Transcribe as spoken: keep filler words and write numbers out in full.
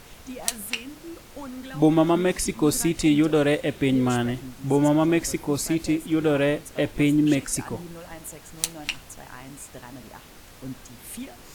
Boma ma Mexico City yudore e piny mane? Boma ma Mexico City yudore e piny Mexico.